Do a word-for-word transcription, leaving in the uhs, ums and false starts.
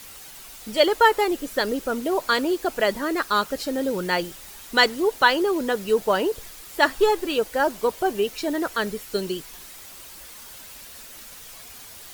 జలపాతానికి సమీపంలో అనేక ప్రధాన ఆకర్షణలు ఉన్నాయి మరియు పైన ఉన్న వ్యూ పాయింట్ సహ్యాద్రి యొక్క గొప్ప వీక్షణను అందిస్తుంది.